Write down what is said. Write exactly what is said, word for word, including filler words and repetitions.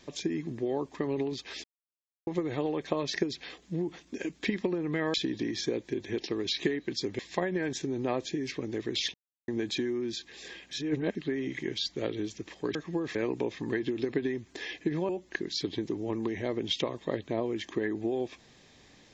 Nazi war criminals over the Holocaust, because people in America said, did Hitler escape? It's a financing the Nazis when they were slaughtering the Jews. Geometrically, that is the portion we're available from Radio Liberty. If you want to look, certainly the one we have in stock right now is Grey Wolf.